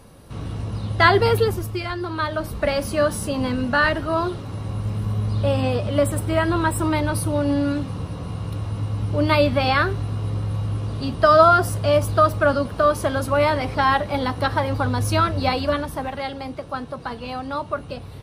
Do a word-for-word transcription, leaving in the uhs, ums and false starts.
Tal vez les estoy dando malos precios, sin embargo, eh, les estoy dando más o menos un, una idea. Y todos estos productos se los voy a dejar en la caja de información y ahí van a saber realmente cuánto pagué o no, porque